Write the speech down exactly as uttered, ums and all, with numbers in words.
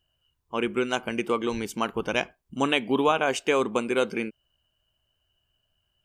ಅವರಿಬ್ಬರನ್ನ ಖಂಡಿತವಾಗ್ಲೂ ಮಿಸ್ ಮಾಡ್ಕೋತಾರೆ. ಮೊನ್ನೆ ಗುರುವಾರ ಅಷ್ಟೇ ಅವ್ರು ಬಂದಿರೋದ್ರಿಂದ